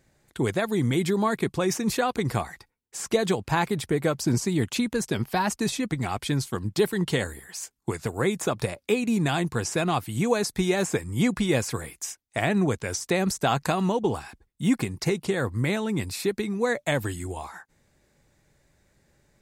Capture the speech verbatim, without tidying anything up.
with every major marketplace and shopping cart. Schedule package pickups and see your cheapest and fastest shipping options from different carriers, with rates up to eighty-nine percent off U S P S and U P S rates. And with the Stamps dot com mobile app, you can take care of mailing and shipping wherever you are.